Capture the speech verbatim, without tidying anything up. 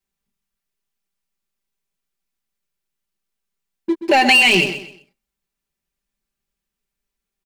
Não tá nem aí.